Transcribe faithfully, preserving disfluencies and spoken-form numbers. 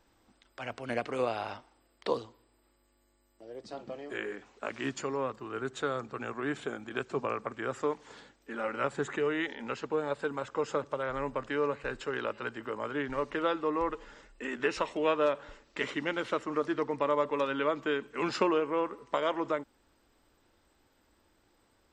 para poner a prueba todo. A la derecha, Antonio. Eh, aquí, Cholo, a tu derecha, Antonio Ruiz, en directo para el partidazo. Y la verdad es que hoy no se pueden hacer más cosas para ganar un partido de las que ha hecho hoy el Atlético de Madrid, ¿no? Queda el dolor eh, de esa jugada que Jiménez hace un ratito comparaba con la del Levante, un solo error, pagarlo tan...